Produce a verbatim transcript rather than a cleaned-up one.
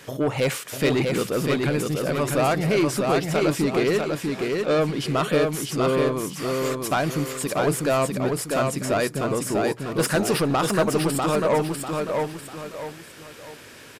pro Heft fällig pro Heft wird. Also man kann jetzt nicht also einfach sagen, hey, super, ich zahle viel Geld, Geld. Ähm, ich mache jetzt, ich mache jetzt äh, zweiundfünfzig Ausgaben mit zwanzig Seiten oder so. Das kannst du schon machen, aber du musst halt auch, musst du halt auch